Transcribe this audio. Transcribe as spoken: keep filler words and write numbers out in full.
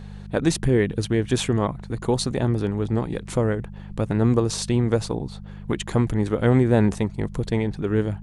At this period, as we have just remarked, the course of the Amazon was not yet furrowed by the numberless steam vessels which companies were only then thinking of putting into the river.